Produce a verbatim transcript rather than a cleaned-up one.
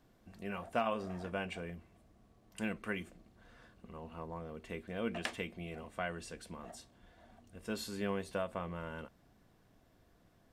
you know, thousands eventually in a pretty, I don't know how long that would take me. That would just take me, you know, five or six months. If this was the only stuff I'm on,